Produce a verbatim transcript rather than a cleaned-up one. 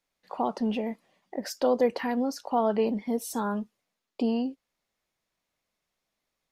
Cloutinger extolled their timeless quality in his song "Die